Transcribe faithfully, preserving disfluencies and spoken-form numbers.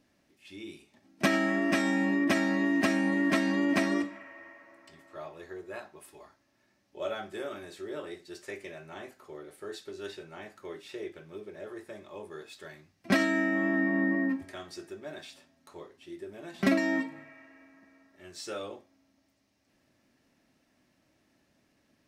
G. You've probably heard that before. What I'm doing is really just taking a ninth chord, a first position ninth chord shape, and moving everything over a string. It becomes a diminished chord, G diminished. And so